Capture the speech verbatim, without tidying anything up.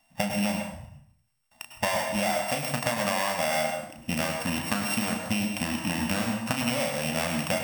Thanks again. Well, yeah, thanks for coming on. Uh, you know, for your first year at Peak, you're, you're doing pretty good. You know, you've got